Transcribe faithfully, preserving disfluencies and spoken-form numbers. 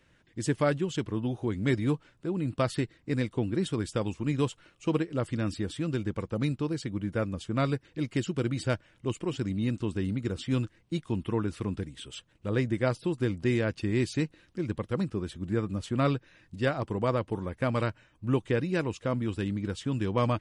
Ese fallo se produjo en medio de un impasse en el Congreso de Estados Unidos sobre la financiación del Departamento de Seguridad Nacional, el que supervisa los procedimientos de inmigración y controles fronterizos. La ley de gastos del D H S, del Departamento de Seguridad Nacional, ya aprobada por la Cámara, bloquearía los cambios de inmigración de Obama